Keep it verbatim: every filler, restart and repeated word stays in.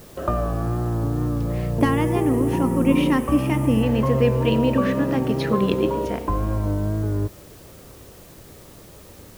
তারা যেন শহরের সাথে সাথে নিজেদের প্রেমের উষ্ণতাকে ছড়িয়ে দিতে চায়।